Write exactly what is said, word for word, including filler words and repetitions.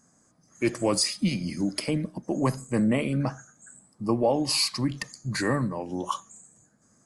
It was he who came up with the name "The Wall Street Journal".